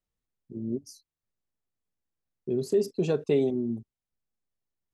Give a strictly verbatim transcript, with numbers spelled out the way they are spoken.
Isso. Eu não sei se tu já tem.